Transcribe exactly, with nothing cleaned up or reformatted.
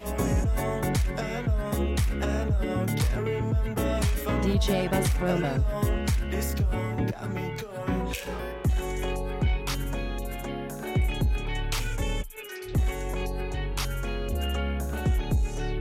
D J Buzz Promo.